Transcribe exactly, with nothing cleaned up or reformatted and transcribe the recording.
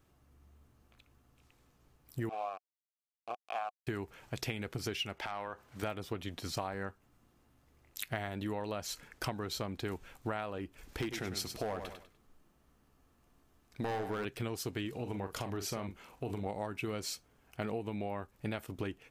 You want to attain a position of power, that is what you desire, and you are less cumbersome to rally patron support. Moreover, it can also be all the more cumbersome, all the more arduous, and all the more ineffably